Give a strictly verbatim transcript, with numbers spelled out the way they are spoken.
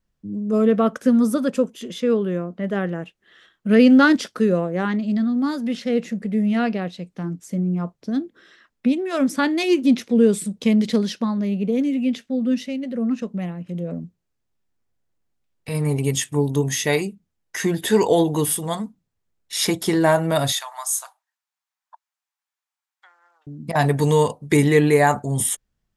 Böyle baktığımızda da çok ç- şey oluyor. Ne derler? Rayından çıkıyor. Yani inanılmaz bir şey çünkü dünya gerçekten senin yaptığın. Bilmiyorum sen ne ilginç buluyorsun kendi çalışmanla ilgili? En ilginç bulduğun şey nedir? Onu çok merak ediyorum. En ilginç bulduğum şey kültür olgusunun şekillenme aşaması. Hmm. Yani bunu belirleyen unsur.